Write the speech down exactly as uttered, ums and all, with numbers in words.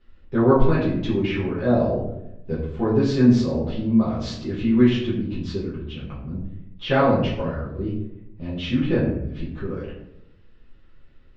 There were plenty to assure L that for this insult he must, if he wished to be considered a gentleman, challenge Brierly and shoot him if he could.